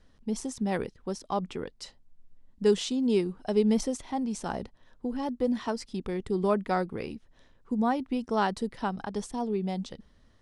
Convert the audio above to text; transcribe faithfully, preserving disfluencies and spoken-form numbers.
Missus Merritt was obdurate, though she knew of a Missus Handyside who had been housekeeper to Lord Gargrave, who might be glad to come at the Salary mansion.